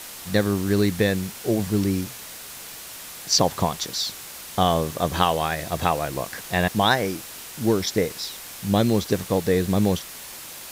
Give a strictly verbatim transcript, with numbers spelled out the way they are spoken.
never really been overly self-conscious of of how I of how I look. And my worst days, my most difficult days, my most